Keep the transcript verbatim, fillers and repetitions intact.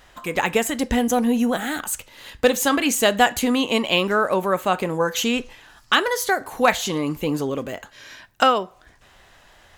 I guess it depends on who you ask. But if somebody said that to me in anger over a fucking worksheet, I'm going to start questioning things a little bit. Oh,